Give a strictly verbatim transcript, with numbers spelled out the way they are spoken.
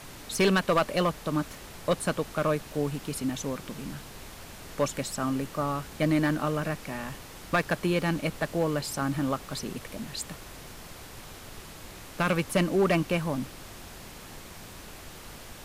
Silmät ovat elottomat, otsatukka roikkuu hikisinä suortuvina. Poskessa on likaa ja nenän alla räkää, vaikka tiedän, että kuollessaan hän lakkasi itkemästä. Tarvitsen uuden kehon.